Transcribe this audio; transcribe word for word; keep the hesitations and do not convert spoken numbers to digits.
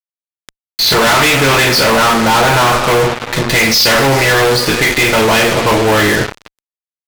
Surrounding buildings around Malinalco contain several murals depicting the life of a warrior.